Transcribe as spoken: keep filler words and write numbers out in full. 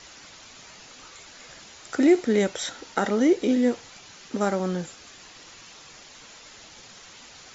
клип лепс орлы или вороны